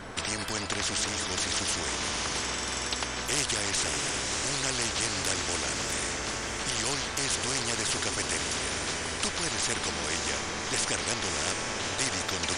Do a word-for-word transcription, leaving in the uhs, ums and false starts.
tiempo entre sus hijos y sus sueños. Ella es una leyenda al volante y hoy es dueña de su cafetería. Tú puedes ser como ella descargando la app Didi Conductor.